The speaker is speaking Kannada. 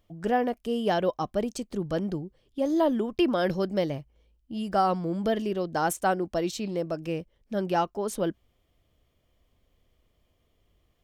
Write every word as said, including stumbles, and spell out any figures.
ಉಗ್ರಾಣಕ್ಕೆ ಯಾರೋ ಅಪರಿಚಿತ್ರು ಬಂದು ಎಲ್ಲ ಲೂಟಿ ಮಾಡ್ಹೋದ್ಮೇಲೆ ಈಗ ಮುಂಬರ್ಲಿರೋ ದಾಸ್ತಾನು ಪರಿಶೀಲ್ನೆ ಬಗ್ಗೆ ನಂಗ್ಯಾಕೋ ಸ್ವಲ್ಪ್